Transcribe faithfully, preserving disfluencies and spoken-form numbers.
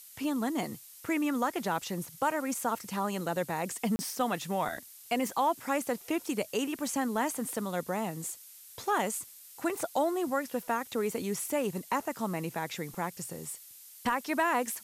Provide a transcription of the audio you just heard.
European linen, premium luggage options, buttery soft Italian leather bags, and so much more. And is all priced at fifty to eighty percent less than similar brands. Plus, Quince only works with factories that use safe and ethical manufacturing practices. Pack your bags